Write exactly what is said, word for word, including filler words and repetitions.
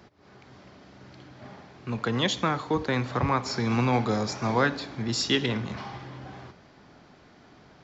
Ну, конечно, охота информации много основать весельями.